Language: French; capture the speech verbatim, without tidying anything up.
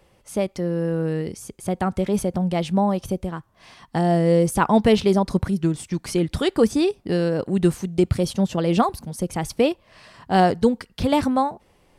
cette, euh, cet intérêt, cet engagement, et cetera. Euh, ça empêche les entreprises de succès le truc aussi, euh, ou de foutre des pressions sur les gens, parce qu'on sait que ça se fait. Euh, donc clairement,